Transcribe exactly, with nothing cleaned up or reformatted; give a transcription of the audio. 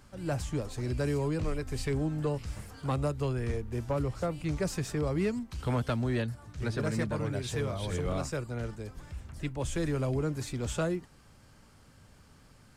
La ciudad, secretario de Gobierno en este segundo mandato de, de Pablo Habkin. ¿Qué hace, Seba? ¿Bien? ¿Cómo estás? Muy bien. Gracias, Gracias por, por venir, Seba. Es un placer tenerte. Tipo serio, laburante si los hay.